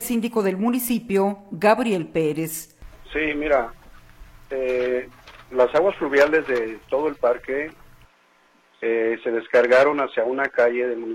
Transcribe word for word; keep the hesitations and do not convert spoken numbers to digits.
síndico del municipio, Gabriel Pérez. Sí, mira, eh, las aguas fluviales de todo el parque eh, se descargaron hacia una calle del municipio